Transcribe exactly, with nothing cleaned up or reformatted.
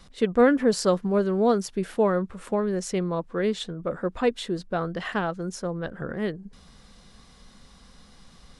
She'd burned herself more than once before in performing the same operation, but her pipe she was bound to have, and so met her end.